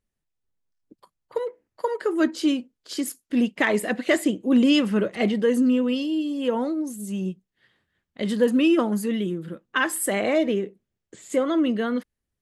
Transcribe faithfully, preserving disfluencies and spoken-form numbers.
Como como que eu vou te te explicar isso? É porque, assim, o livro é de dois mil e onze, é de dois mil e onze o livro. A série, se eu não me engano